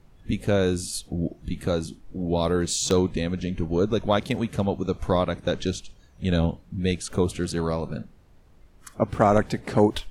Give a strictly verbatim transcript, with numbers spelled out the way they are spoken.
because because water is so damaging to wood? Like, why can't we come up with a product that just, you know, makes coasters irrelevant? A product to coat